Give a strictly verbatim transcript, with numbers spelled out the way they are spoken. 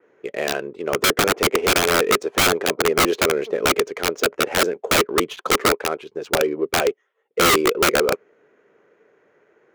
and, you know, they're going to take a hit on it. It's a failing company, and they just don't understand, like, it's a concept that hasn't quite reached cultural consciousness, why you would buy a, like, a,